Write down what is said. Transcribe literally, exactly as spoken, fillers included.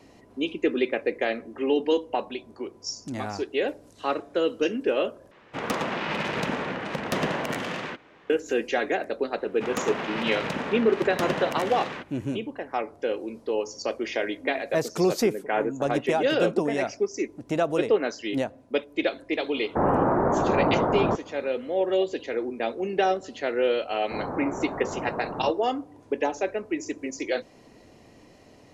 Ni kita boleh katakan global public goods. Ya. Maksudnya harta benda sejagat ataupun harta benda sedunia. Ini merupakan harta awam. Mm-hmm. Ini bukan harta untuk sesuatu syarikat atau eksklusif sesuatu negara sahaja. Bagi pihak ya, tertentu. Bukan ya. eksklusif. Tidak boleh. Betul Nazri. Ya. Bet, tidak tidak boleh. Secara etik, secara moral, secara undang-undang, secara um, prinsip kesihatan awam, berdasarkan prinsip-prinsip yang